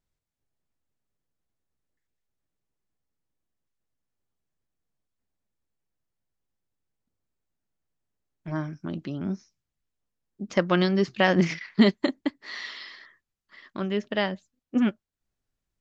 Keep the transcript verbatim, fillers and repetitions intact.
Ah, muy bien. Se pone un disfraz. Un disfraz.